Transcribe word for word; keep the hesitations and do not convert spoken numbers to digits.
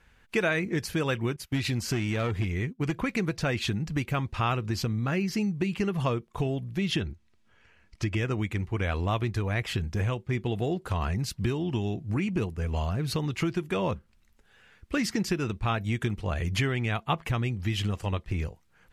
G'day, it's Phil Edwards, Vision C E O here, with a quick invitation to become part of this amazing beacon of hope called Vision. Together we can put our love into action to help people of all kinds build or rebuild their lives on the truth of God. Please consider the part you can play during our upcoming Vision-a-thon appeal.